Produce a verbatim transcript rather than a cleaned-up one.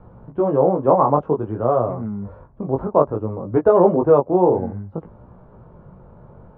이쪽은 영, 영 아마추어들이라 음. 좀 못할 것 같아요. 좀 밀당을 너무 못해갖고 음.